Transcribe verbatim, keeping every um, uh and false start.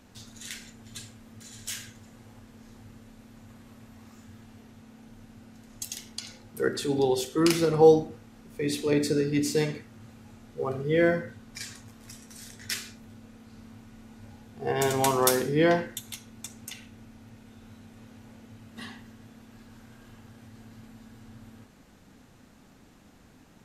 There are two little screws that hold the faceplate to the heatsink. One here and one right here.